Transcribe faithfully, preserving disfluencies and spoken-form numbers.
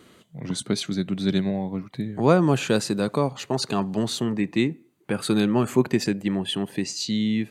Je ne sais pas si vous avez d'autres éléments à rajouter. Ouais, moi je suis assez d'accord. Je pense qu'un bon son d'été, personnellement, il faut que tu aies cette dimension festive,